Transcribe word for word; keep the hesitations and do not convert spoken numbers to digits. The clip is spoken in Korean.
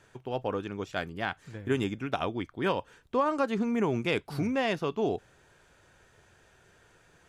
도가 벌어지는 것이 아니냐 네. 이런 얘기들 나오고 있고요. 또 한 가지 흥미로운 게 국내에서도